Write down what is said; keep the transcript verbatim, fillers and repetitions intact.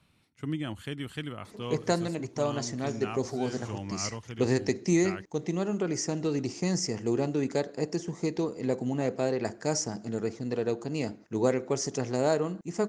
Estando en el Estado Nacional de Prófugos de la Justicia, los detectives continuaron realizando diligencias, logrando ubicar a este sujeto en la comuna de Padre Las Casas, en la región de la Araucanía, lugar al cual se trasladaron y fue